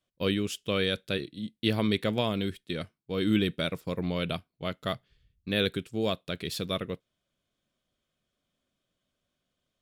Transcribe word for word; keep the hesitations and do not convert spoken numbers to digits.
on just toi, että ihan mikä vaan yhtiö voi yliperformoida vaikka neljäkymmentä vuottakin. Se tarkoittaa